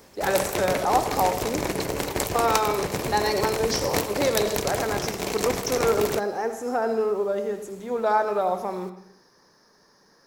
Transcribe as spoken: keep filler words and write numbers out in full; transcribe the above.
die alles äh, aufkaufen, ähm, dann denkt man sich schon, okay, wenn ich jetzt alternative Produkte im kleinen Einzelhandel oder hier jetzt im Bioladen oder auf einem